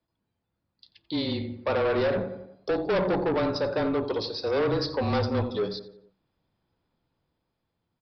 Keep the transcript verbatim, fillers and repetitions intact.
Y para variar, poco a poco van sacando procesadores con más núcleos.